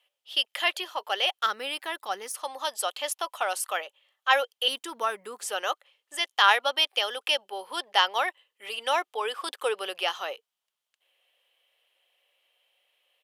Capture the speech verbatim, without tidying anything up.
শিক্ষাৰ্থীসকলে আমেৰিকাৰ কলেজসমূহত যথেষ্ট খৰচ কৰে আৰু এইটো বৰ দুখজনক যে তাৰ বাবে তেওঁলোকে বহুত ডাঙৰ ঋণৰ পৰিশোধ কৰিবলগীয়া হয়।